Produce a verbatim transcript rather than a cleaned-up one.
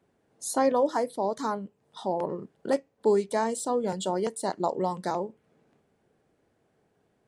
細佬喺火炭荷礫貝街收養左一隻流浪狗